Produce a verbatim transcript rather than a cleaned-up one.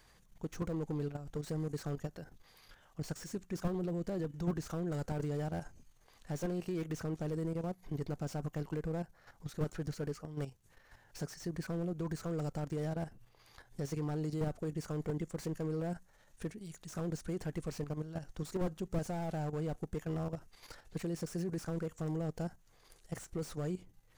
कुछ छूट हम लोग को मिल रहा है तो उसे हम लोग डिस्काउंट कहते हैं। और सक्सेसिव डिस्काउंट मतलब होता है जब दो डिस्काउंट लगातार दिया जा रहा है। ऐसा नहीं कि एक डिस्काउंट पहले देने के बाद जितना पैसा आपका कैलकुलेट हो रहा है उसके बाद फिर दूसरा डिस्काउंट, नहीं। सक्सेसिव डिस्काउंट मतलब दो डिस्काउंट लगातार दिया जा रहा है। जैसे कि मान लीजिए आपको एक डिस्काउंट ट्वेंटी परसेंट का मिल रहा है, फिर एक डिस्काउंट इस पर ही थर्टी परसेंट का मिल रहा है, तो उसके बाद जो पैसा आ रहा है वही आपको पे करना होगा। तो चलिए सक्सेसिव डिस्काउंट का एक फार्मूला होता है एक्स प्लस वाई